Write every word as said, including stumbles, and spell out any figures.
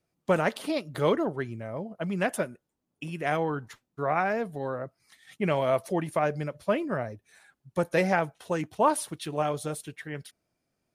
but I can't go to Reno. I mean, that's an eight-hour drive or a, you know, a forty-five minute plane ride. But they have Play Plus, which allows us to transfer